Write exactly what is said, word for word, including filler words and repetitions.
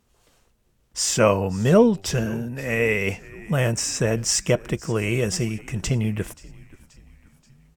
So Milton, eh? Lance said skeptically as he continued to